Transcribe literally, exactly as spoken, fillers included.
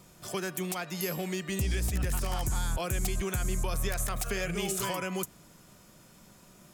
خودت اومدی یه هم میبینی رسیده سام. آره میدونم این بازی اصلا فر نیست. خارمون